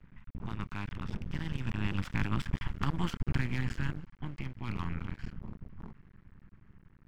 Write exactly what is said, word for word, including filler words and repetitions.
Cuando Carlos queda libre de los cargos, ambos regresan un tiempo a Londres.